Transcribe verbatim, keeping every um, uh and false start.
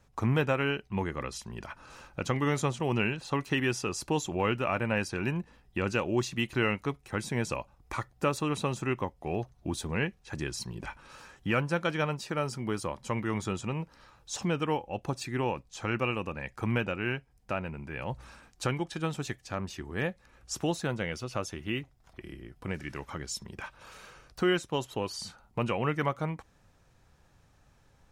금메달을 목에 걸었습니다. 정보경 선수는 오늘 서울 케이비에스 스포츠 월드 아레나에서 열린 여자 오십이 킬로그램급 결승에서 박다솔 선수를 꺾고 우승을 차지했습니다. 연장까지 가는 치열한 승부에서 정보경 선수는 소매도로 엎어치기로 절반을 얻어내 금메달을 따내는데요. 전국체전 소식 잠시 후에 스포츠 현장에서 자세히 보내드리도록 하겠습니다. 토요일 스포츠 스포츠 먼저 오늘 개막한